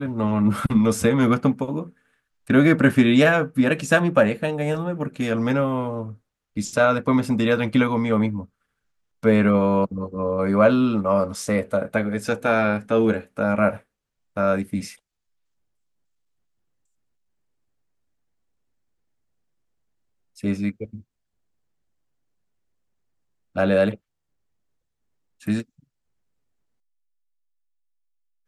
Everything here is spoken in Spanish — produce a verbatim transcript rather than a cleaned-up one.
no, no, no sé, me cuesta un poco. Creo que preferiría pillar quizá a mi pareja engañándome porque al menos quizá después me sentiría tranquilo conmigo mismo. Pero igual, no, no sé, está, está, esa está, está dura, está rara, está difícil. Sí, sí, dale, dale. Sí, sí.